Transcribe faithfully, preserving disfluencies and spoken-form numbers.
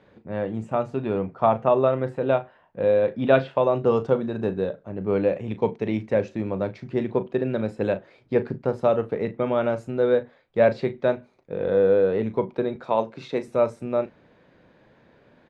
Eee, insansı diyorum. Kartallar mesela, eee, ilaç falan dağıtabilir dedi. Hani, böyle, helikoptere ihtiyaç duymadan. Çünkü helikopterin de mesela yakıt tasarrufu etme manasında ve gerçekten, eee, helikopterin kalkış esnasından